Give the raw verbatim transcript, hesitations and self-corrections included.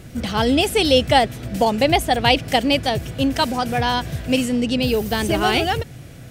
ढालने से लेकर बॉम्बे में सरवाइव करने तक इनका बहुत बड़ा मेरी ज़िंदगी में योगदान रहा है।